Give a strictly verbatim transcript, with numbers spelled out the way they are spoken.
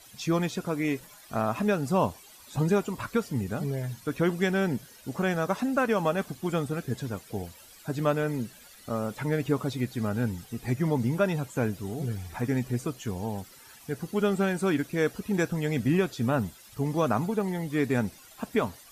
지원을 시작하기 아, 하면서 전세가 좀 바뀌었습니다. 네. 그래서 결국에는 우크라이나가 한 달여 만에 북부 전선을 되찾았고, 하지만은 어, 작년에 기억하시겠지만은 이 대규모 민간인 학살도 네. 발견이 됐었죠. 북부 전선에서 이렇게 푸틴 대통령이 밀렸지만 동부와 남부 점령지에 대한 합병,